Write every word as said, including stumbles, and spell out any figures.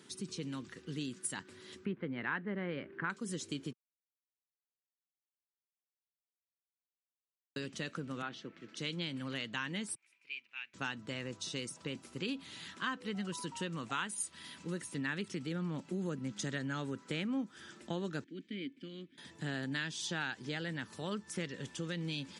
zaštićenog lica. Pitanje radara je kako zaštititi. Očekujemo vaše uključenje nula jedanaest tri dva dva devet šest pet tri, a pre nego što čujemo vas, uvek ste navikli da imamo uvodničara na ovu temu. Ovoga puta je to e, naša Jelena Holcer, čuveni